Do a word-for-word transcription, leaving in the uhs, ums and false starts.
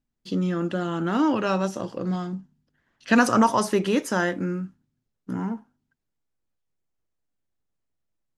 hier und da, ne? Oder was auch immer. Ich kann das auch noch aus W G-Zeiten. Ne?